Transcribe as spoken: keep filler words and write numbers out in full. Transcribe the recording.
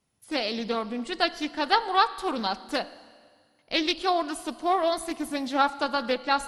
ise elli dördüncü dakikada Murat Torun attı. elli iki Ordu Spor on sekizinci haftada deplasman